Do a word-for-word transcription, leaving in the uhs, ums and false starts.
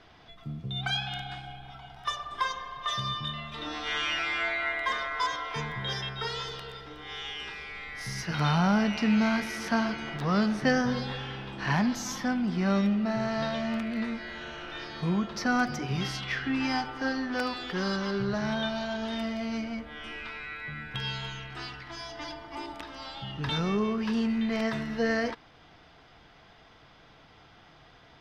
Sardamassak was a handsome young man who taught history at the local line. Though he never